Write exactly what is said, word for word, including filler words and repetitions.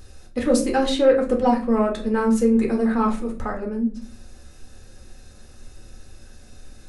It was the usher of the Black Rod announcing the other half of Parliament.